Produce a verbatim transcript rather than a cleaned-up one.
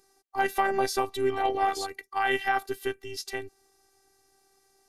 I find myself doing that a lot, like, I have to fit these ten